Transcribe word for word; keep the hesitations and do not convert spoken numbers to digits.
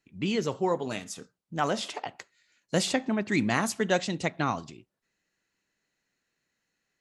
B is a horrible answer. Now let's check. Let's check number three, mass production technology.